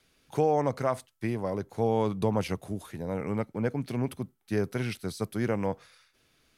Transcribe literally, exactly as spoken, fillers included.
ko ono kraft piva ili ko domaća kuhinja. U nekom trenutku ti je tržište saturirano